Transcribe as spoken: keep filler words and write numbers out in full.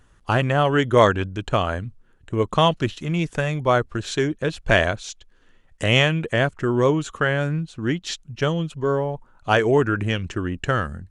I now regarded the time to accomplish anything by pursuit as past, and after Rosecrans reached Jonesboro, I ordered him to return.